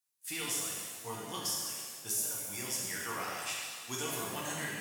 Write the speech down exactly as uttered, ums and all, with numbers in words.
feels like, or looks like the set of wheels in your garage. With over one hundred